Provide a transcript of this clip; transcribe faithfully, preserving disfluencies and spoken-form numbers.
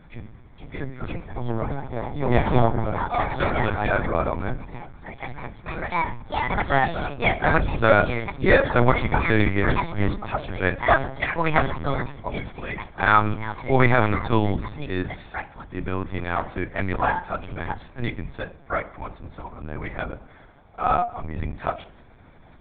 Yes, so what you can do here is touch and fit. What we have in the tools, obviously. Um, what we have in the tools is the ability now to emulate touch events, and you can set breakpoints and so on, and there we have it. Uh, I'm using touch